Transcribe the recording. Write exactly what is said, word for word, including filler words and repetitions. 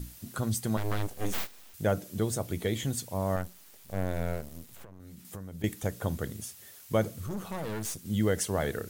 comes to my mind is that those applications are uh, from from a big tech companies. But who hires U X writers?